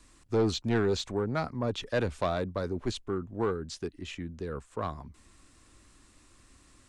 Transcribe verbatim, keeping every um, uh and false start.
Those nearest were not much edified by the whispered words that issued therefrom.